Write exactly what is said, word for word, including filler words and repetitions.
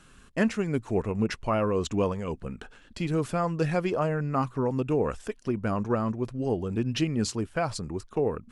Entering the court on which Pierrot's dwelling opened, Tito found the heavy iron knocker on the door thickly bound round with wool and ingeniously fastened with cords.